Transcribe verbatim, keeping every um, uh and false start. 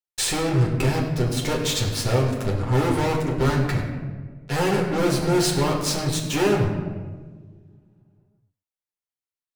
Sean gagged and stretched himself and hove off the blanket, and it was Miss Watson's Jim.